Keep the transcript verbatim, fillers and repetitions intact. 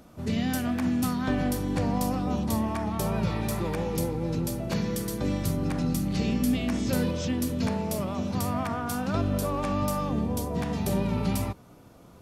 Been a miner for a heart of gold. Keep me searching for a heart of gold.